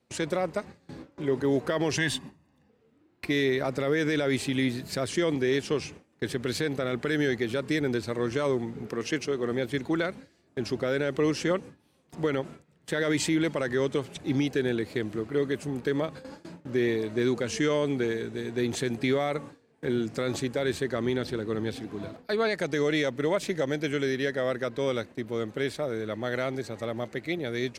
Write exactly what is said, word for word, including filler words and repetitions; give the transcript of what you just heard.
Se trata, lo que buscamos es que a través de la visibilización de esos que se presentan al premio y que ya tienen desarrollado un proceso de economía circular en su cadena de producción, bueno, se haga visible para que otros imiten el ejemplo. Creo que es un tema de, de educación, de, de, de incentivar el transitar ese camino hacia la economía circular. Hay varias categorías, pero básicamente yo le diría que abarca todos los tipos de empresas, desde las más grandes hasta las más pequeñas. De hecho,